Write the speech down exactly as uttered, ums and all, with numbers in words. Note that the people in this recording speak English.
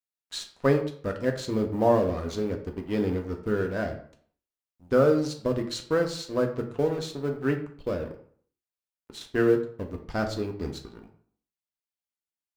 quaint but excellent moralizing at the beginning of the third act, does but express, like the chorus of a Greek play, the spirit of the passing incident.